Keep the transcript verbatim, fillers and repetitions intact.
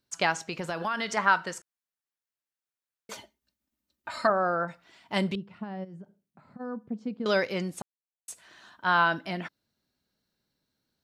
guest because I wanted to have this with her, and because her particular insights um, and her